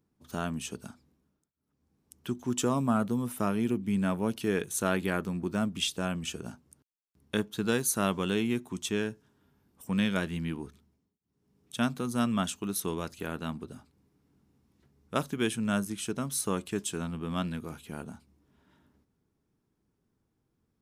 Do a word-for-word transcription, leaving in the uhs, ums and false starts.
تر می شدن. تو کوچه ها مردم فقیر و بینوا که سرگردون بودن بیشتر می شدن. ابتدای سربالای یک کوچه خونه قدیمی بود. چند تا زن مشغول صحبت کردن بودن. وقتی بهشون نزدیک شدم ساکت شدن و به من نگاه کردن.